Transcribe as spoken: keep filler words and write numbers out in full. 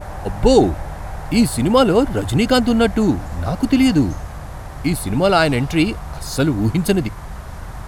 అబ్బో! ఈ సినిమాలో రజనీకాంత్ ఉన్నట్టు నాకు తెలియదు. ఈ సినిమాలో ఆయన ఎంట్రీ అస్సలు ఊహించనిది.